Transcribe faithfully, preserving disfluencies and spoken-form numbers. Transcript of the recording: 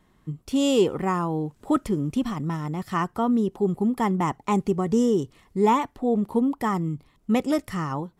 ที่เราพูดถึงที่ผ่านมานะคะก็มีภูมิคุ้มกันแบบแอนติบอดีและภูมิคุ้มกันเม็ดเลือดขาว